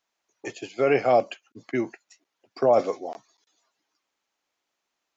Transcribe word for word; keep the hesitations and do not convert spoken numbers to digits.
It is very hard to compute the private one.